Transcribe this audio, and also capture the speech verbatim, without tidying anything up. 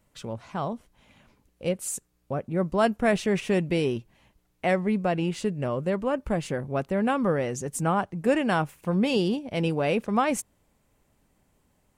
sexual health. It's what your blood pressure should be. Everybody should know their blood pressure, what their number is. It's not good enough for me, anyway, for my